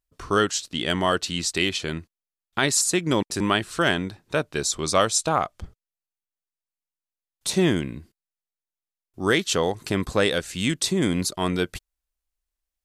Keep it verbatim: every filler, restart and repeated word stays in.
approached the M R T station, I signaled to my friend that this was our stop. Tune. Rachel can play a few tunes on the piano.